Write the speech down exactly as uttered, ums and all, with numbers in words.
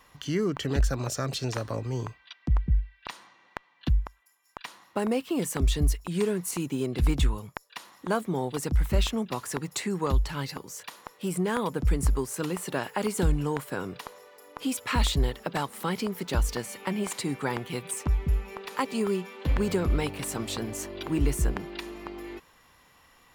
you to make some assumptions about me. By making assumptions, you don't see the individual. Lovemore was a professional boxer with two world titles. He's now the principal solicitor at his own law firm. He's passionate about fighting for justice and his two grandkids. At U I, we don't make assumptions, we listen.